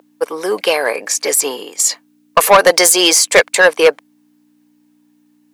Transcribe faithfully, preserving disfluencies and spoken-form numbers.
with Lou Gehrig's disease, before the disease stripped her of the ability